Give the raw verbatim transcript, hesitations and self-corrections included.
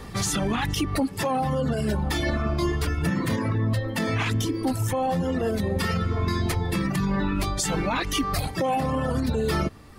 So I keep on falling, I keep on falling, so I keep on falling.